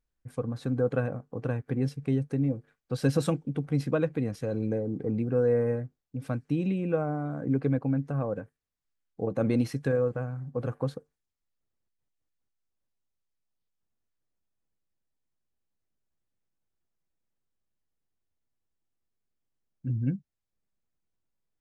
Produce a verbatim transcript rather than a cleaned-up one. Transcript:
información de otras, otras experiencias que hayas tenido. Entonces, esas son tus principales experiencias, el, el- el libro de infantil y, la, y lo que me comentas ahora. O también hiciste otras, otras cosas. Ujú.